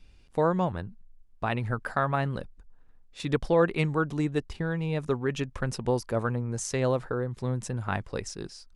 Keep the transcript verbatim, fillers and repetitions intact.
For a moment, biting her carmine lip, she deplored inwardly the tyranny of the rigid principles governing the sale of her influence in high places.